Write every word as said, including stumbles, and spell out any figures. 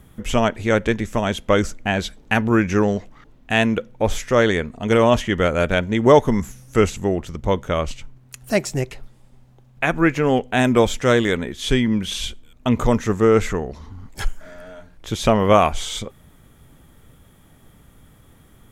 website he identifies both as Aboriginal and Australian. I'm going to ask you about that, Anthony. Welcome, first of all, to the podcast. Thanks, Nick. Aboriginal and Australian, it seems uncontroversial uh, to some of us.